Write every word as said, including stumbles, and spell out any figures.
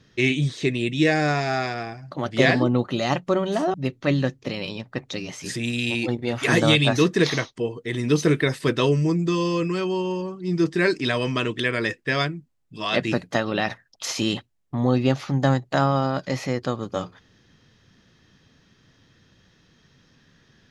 Eh, ingeniería Como vial. termonuclear por un lado, después los trenes, yo encuentro que sí. Sí, Muy bien ah, y fundado en casi. Industrial Craft, po. El Industrial Craft fue todo un mundo nuevo industrial y la bomba nuclear al Esteban, Goti. Espectacular. Sí, muy bien fundamentado ese top dos.